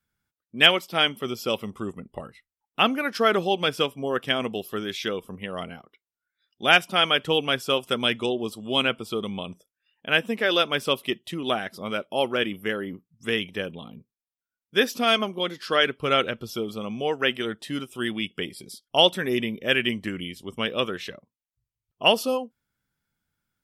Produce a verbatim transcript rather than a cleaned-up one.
Now it's time for the self-improvement part. I'm going to try to hold myself more accountable for this show from here on out. Last time I told myself that my goal was one episode a month, and I think I let myself get too lax on that already very vague deadline. This time I'm going to try to put out episodes on a more regular two to three week basis, alternating editing duties with my other show. Also,